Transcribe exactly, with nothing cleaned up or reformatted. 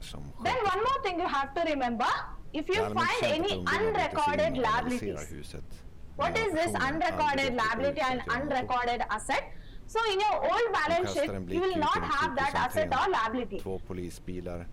Then one more thing you have to remember, if you find any unrecorded liabilities, what is this unrecorded liability and unrecorded asset? So in your old balance sheet, you will not have that asset or liability.